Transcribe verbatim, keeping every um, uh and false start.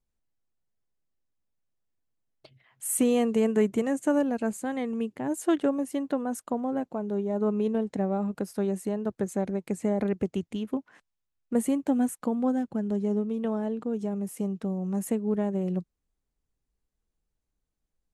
Sí, entiendo y tienes toda la razón. En mi caso, yo me siento más cómoda cuando ya domino el trabajo que estoy haciendo, a pesar de que sea repetitivo. Me siento más cómoda cuando ya domino algo, ya me siento más segura de lo